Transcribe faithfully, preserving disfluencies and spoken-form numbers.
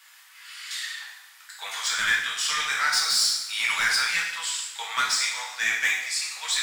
con funcionamiento solo terrazas y lugares abiertos con máximo de veinticinco por ciento.